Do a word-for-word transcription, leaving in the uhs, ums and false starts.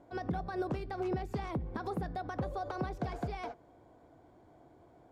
Uma tropa no beat, vamos mexer. A vossa tropa tá solta mais cachê.